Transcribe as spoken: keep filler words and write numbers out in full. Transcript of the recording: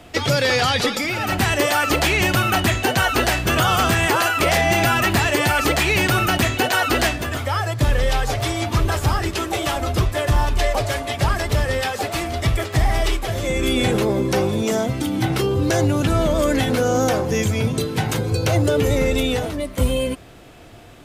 करे आशिकी करे आशिकी बंदा जट्टा दा जलंधरों आके यार करे आशिकी बंदा जट्टा दा जलंधर करे आशिकी बंदा सारी दुनिया नु ठुकरा के चंडीगढ़ करे आशिकी एक तेरी तेरी हो गईया मैनू रोने ना देवी इना मेरी